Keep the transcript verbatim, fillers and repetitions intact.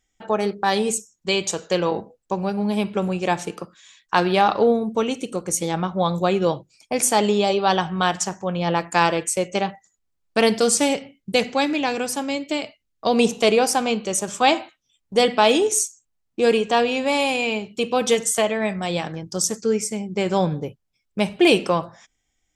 por el país. De hecho, te lo pongo en un ejemplo muy gráfico. Había un político que se llama Juan Guaidó. Él salía, iba a las marchas, ponía la cara, etcétera. Pero entonces, después milagrosamente o misteriosamente se fue del país y ahorita vive tipo jet setter en Miami. Entonces tú dices, ¿de dónde? ¿Me explico?